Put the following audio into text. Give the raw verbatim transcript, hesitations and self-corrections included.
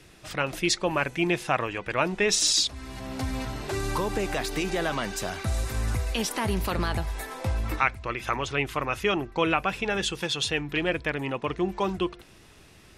Francisco Martínez Arroyo, pero antes... COPE Castilla-La Mancha. Estar informado. Actualizamos la información con la página de sucesos en primer término, porque un conductor